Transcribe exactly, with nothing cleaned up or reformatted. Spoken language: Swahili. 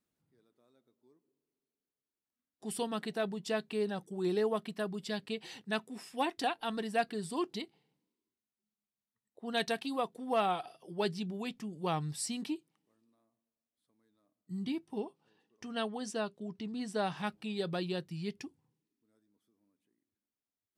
kusoma kitabu chake na kuelewa kitabu chake na kufuata amri zake zote kunatakiwa kuwa wajibu wetu wa msingi. Ndipo tunaweza kutimiza haki ya baiati yetu.